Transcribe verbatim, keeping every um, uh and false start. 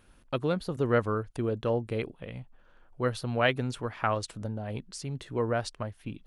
A glimpse of the river through a dull gateway, where some wagons were housed for the night, seemed to arrest my feet.